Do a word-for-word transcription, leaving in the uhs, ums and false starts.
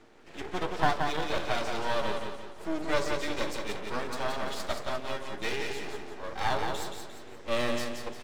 You put a pot near that has a lot of food residue that's been burnt on or stuck on there for days or, or hours, and